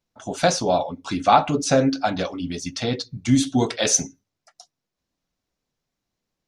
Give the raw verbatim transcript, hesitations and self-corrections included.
Professor und Privatdozent an der Universität Duisburg-Essen.